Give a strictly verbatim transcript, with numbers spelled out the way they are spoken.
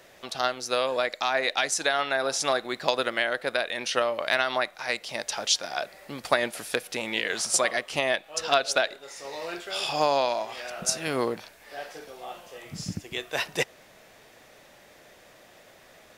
Sometimes though, like I, I sit down and I listen to like We Called It America, that intro, and I'm like, I can't touch that. I've been playing for fifteen years. It's like I can't oh, touch the, that. The solo intro? Oh, yeah, that, dude. That took a lot of takes to get that down.